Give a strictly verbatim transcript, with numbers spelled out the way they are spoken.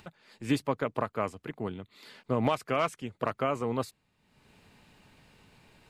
Здесь пока проказа, прикольно. Маска Аски, проказа. У нас